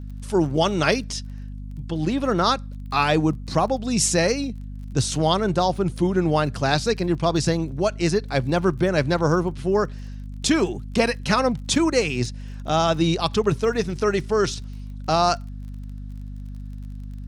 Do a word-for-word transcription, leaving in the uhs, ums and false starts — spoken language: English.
for one night, believe it or not, I would probably say the Swan and Dolphin Food and Wine Classic. And you're probably saying, what is it? I've never been. I've never heard of it before. Two. Get it. Count them. Two days. Uh, the October thirtieth and thirty-first. Uh,